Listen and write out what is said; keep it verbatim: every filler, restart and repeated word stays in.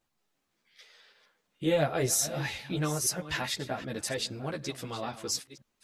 Yeah, I, s- I- you know, I was so passionate about meditation. What it did for my life was